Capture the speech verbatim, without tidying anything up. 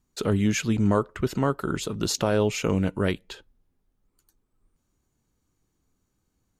are usually marked with markers of the style shown at right.